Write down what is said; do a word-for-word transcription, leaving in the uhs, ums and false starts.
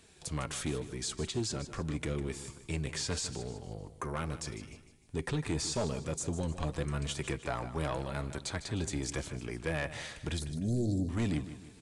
Smart field these switches, I'd probably go with inaccessible or granity. The click is solid, that's the one part they managed to get down well, and the tactility is definitely there, but it's really